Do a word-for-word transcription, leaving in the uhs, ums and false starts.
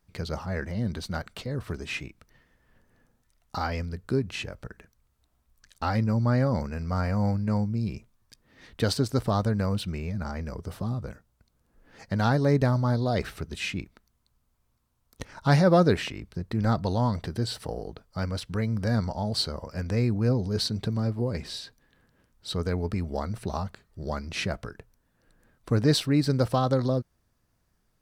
because a hired hand does not care for the sheep. I am the good shepherd. I know my own, and my own know me, just as the Father knows me, and I know the Father. And I lay down my life for the sheep. I have other sheep that do not belong to this fold. I must bring them also, and they will listen to my voice. So there will be one flock, one shepherd. For this reason the Father loves